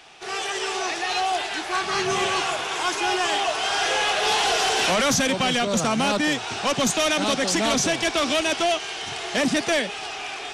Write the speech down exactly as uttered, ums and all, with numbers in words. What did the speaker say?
Ωραίο σερί πάλι από το Σταμάτη. Όπως τώρα με το δεξί κλωσέ και το γόνατο έρχεται